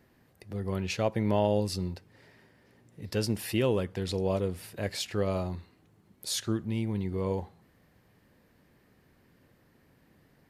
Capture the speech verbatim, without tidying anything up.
People are going to shopping malls, and it doesn't feel like there's a lot of extra scrutiny when you go